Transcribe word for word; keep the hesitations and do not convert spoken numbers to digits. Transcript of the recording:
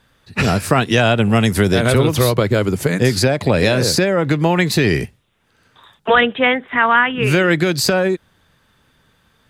you know, front yard and running through their and tulips. And throw it back over the fence. Exactly. Yeah. Uh, Sarah, good morning to you. Morning, gents. How are you? Very good. So,